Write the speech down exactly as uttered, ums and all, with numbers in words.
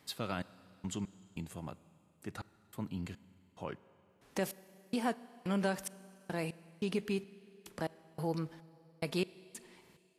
Verein Konsumenteninformation von Ingrid Holt. Der V I hat einundachtzig Skigebiet erhoben. Ergebnis: